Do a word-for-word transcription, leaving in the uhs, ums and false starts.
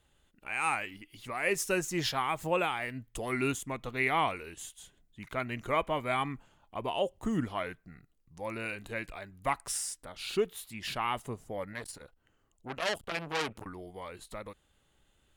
Naja, ich weiß, dass die Schafwolle ein tolles Material ist. Sie kann den Körper wärmen, aber auch kühl halten. Wolle enthält ein Wachs, das schützt die Schafe vor Nässe. Und auch dein Wollpullover ist dadurch